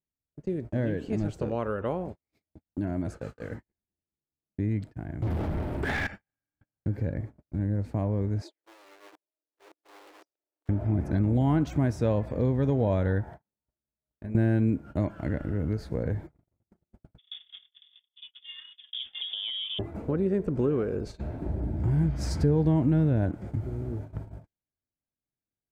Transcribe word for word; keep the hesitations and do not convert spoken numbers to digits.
Dude, all you right, can't touch the up. water at all. No, I messed up there. Big time. Okay, I'm gonna follow this points and launch myself over the water, and then oh, I gotta go this way. What do you think the blue is? I still don't know that.